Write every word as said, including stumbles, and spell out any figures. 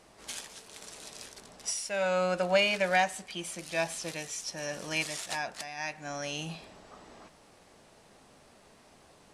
So the way the recipe suggested is to lay this out diagonally.